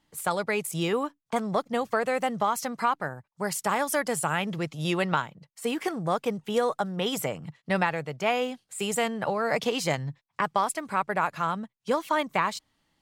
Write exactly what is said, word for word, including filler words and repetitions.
celebrates you. And look no further than Boston Proper, where styles are designed with you in mind, so you can look and feel amazing, no matter the day, season, or occasion. At boston proper dot com, you'll find fashion